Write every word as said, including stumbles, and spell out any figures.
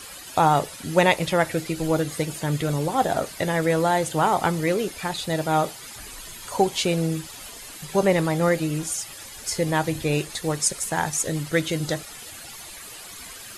uh, when I interact with people, what are the things that I'm doing a lot of? And I realized, wow, I'm really passionate about coaching women and minorities to navigate towards success and bridging different